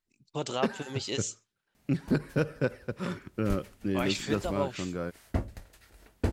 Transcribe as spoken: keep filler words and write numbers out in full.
Quadrat für mich ist. Ja, nee, aber das, ich das war auch schon geil.